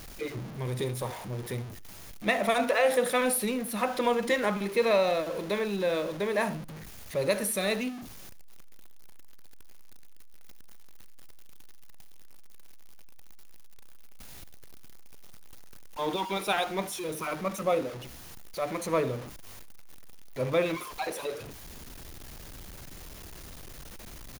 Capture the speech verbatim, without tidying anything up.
مرتين صح، مرتين. ما فانت اخر خمس سنين انسحبت مرتين قبل كده قدام ال... قدام الاهلي، فجت السنه دي. موضوع كان ساعه ماتش ساعه ماتش فايلر ساعه ماتش فايلر كان فايلر ساعتها.